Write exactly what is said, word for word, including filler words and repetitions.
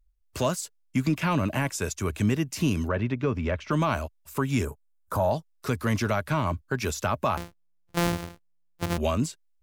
Plus, you can count on access to a committed team ready to go the extra mile for you. Call, click Grainger dot com, or just stop by. Ones,